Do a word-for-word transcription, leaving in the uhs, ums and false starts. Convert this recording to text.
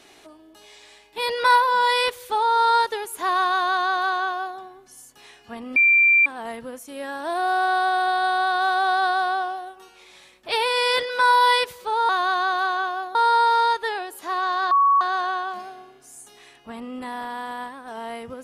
in my Father's house when I was young. In my Father's house when I was